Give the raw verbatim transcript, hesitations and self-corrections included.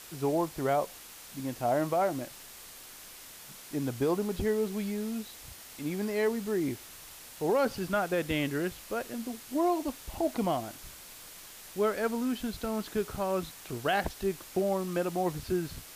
absorbed throughout the entire environment. In the building materials we use, and even the air we breathe. For us, it's not that dangerous, but in the world of Pokemon, where evolution stones could cause drastic form metamorphoses